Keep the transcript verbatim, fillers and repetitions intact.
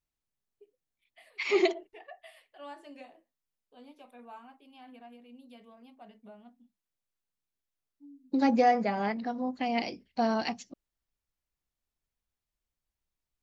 Termasuk enggak? Soalnya capek banget ini akhir-akhir ini jadwalnya padat banget. Nggak jalan-jalan, kamu kayak uh,